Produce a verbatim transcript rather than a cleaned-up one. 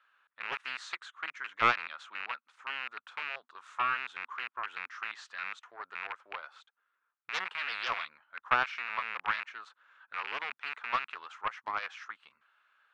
And with these six creatures guiding us, we went through the tumult of ferns and creepers and tree stems toward the northwest. Then came a yelling, a crashing among the branches, and a little pink homunculus rushed by us shrieking.